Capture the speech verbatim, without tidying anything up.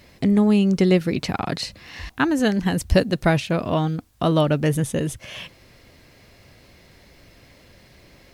annoying delivery charge. Amazon has put the pressure on a lot of businesses.